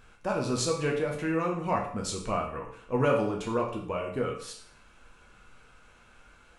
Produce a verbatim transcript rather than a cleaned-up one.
That is a subject after your own heart, Messer Pyro, a revel interrupted by a ghost.